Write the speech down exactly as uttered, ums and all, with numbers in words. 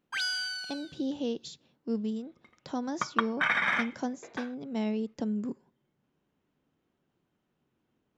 M P H Rubin, Thomas Yeo and Constance Mary Turnbull.